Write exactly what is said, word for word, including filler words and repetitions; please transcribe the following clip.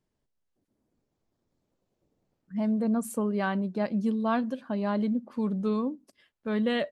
Hem de nasıl yani ge- yıllardır hayalini kurduğum böyle